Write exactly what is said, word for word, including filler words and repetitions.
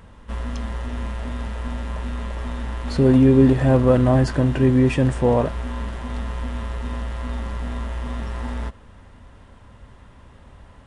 So you will have a noise contribution for